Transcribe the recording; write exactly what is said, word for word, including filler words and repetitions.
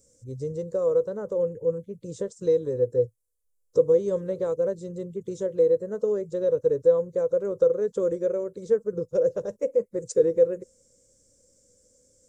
ये जिन जिन का हो रहा था ना, तो उन उनकी टी शर्ट्स ले ले रहे थे। तो भाई हमने क्या करा, जिन जिन की टी शर्ट ले रहे थे ना, तो वो एक जगह रख रहे थे, हम क्या कर रहे, उतर रहे, चोरी कर रहे वो टी शर्ट, फिर दोबारा जा रहे फिर चोरी कर रहे।